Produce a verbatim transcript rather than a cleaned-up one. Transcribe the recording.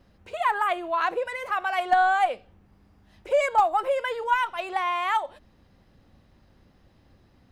พี่อะไรวะพี่ไม่ได้ทำอะไรเลยพี่บอกว่าพี่ไม่ว่างไปแล้ว